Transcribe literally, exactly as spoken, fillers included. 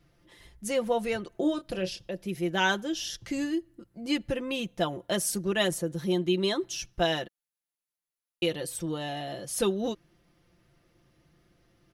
desenvolvendo outras atividades que lhe permitam a segurança de rendimentos para ter a sua saúde